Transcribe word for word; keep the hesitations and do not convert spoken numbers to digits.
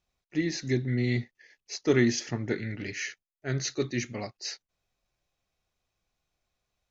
Please get me stories from the English and Scottish ballads.